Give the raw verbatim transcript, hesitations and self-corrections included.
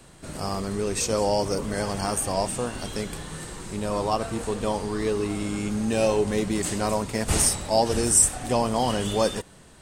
um, and really show all that Maryland has to offer. I think, you know, a lot of people don't really know, maybe if you're not on campus, all that is going on and what